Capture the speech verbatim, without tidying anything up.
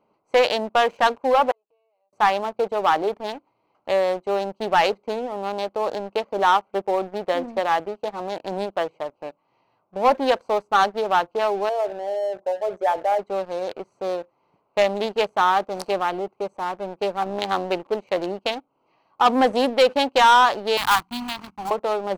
से इन पर शक हुआ, बल्कि साइमा के जो वालिद हैं, जो इनकी वाइफ थी, उन्होंने तो इनके खिलाफ रिपोर्ट भी दर्ज करा दी कि हमें इन्हीं पर शक है। बहुत ही अफसोसनाक ये वाकया हुआ है और मैं बहुत ज़्यादा जो है इस फैमिली के साथ, इनके वालिद के साथ, इनके गम में हम बिल्कुल शरीक हैं। अब मजीद देखें क्या ये आती है रिपोर्ट और मजीद